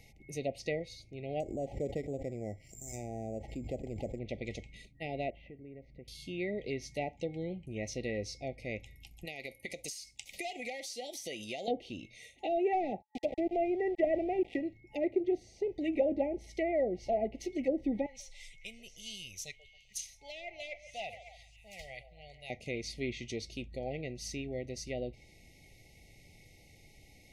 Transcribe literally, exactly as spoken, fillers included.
Is it upstairs? You know what? Let's go take a look anywhere. Uh, let's keep jumping and jumping and jumping and jumping. Now that should lead us to here. Is that the room? Yes, it is. Okay. Now I can pick up this. Good, we got ourselves a yellow key. Oh yeah, but with my ninja animation, I can just simply go downstairs. Uh, I can simply go through vents in ease, like slide like butter. All right. Well, in that case, we should just keep going and see where this yellow.